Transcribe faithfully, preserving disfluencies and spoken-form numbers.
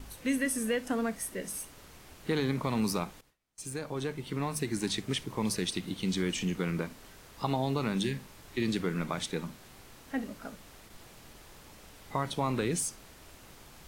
Biz de sizleri tanımak isteriz. Gelelim konumuza. Size Ocak iki bin on sekiz'de çıkmış bir konu seçtik ikinci ve üçüncü bölümde. Ama ondan önce birinci bölümle başlayalım. Hadi bakalım. Part bir'dayız.